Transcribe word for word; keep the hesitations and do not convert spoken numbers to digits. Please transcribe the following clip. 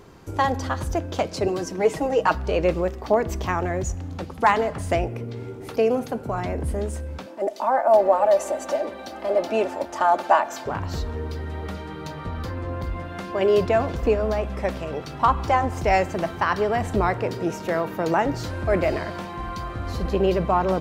Fantastic Kitchen was recently updated with quartz counters, a granite sink, stainless appliances, an R O water system, and a beautiful tiled backsplash. When you don't feel like cooking, pop downstairs to the fabulous Market Bistro for lunch or dinner. Should you need a bottle of